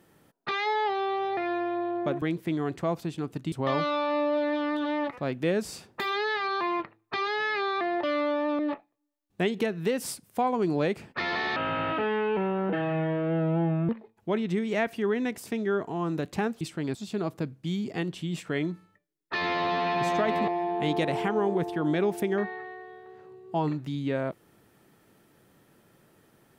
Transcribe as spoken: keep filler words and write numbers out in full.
But ring finger on twelfth position of the D twelve, like this. Then you get this following lick. What do you do? You have your index finger on the tenth G string, position of the B and G string. You strike, and you get a hammer on with your middle finger on the uh,